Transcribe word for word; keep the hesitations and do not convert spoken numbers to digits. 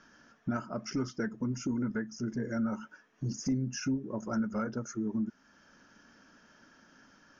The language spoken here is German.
Nach Abschluss der Grundschule wechselte er nach Hsinchu auf eine weiterführende